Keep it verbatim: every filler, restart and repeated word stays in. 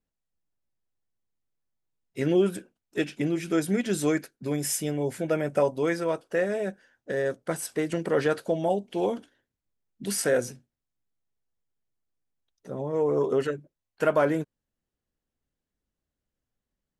E no, e no de dois mil e dezoito, do Ensino Fundamental dois, eu até é, participei de um projeto como autor do SESI. Então, eu, eu, eu já trabalhei.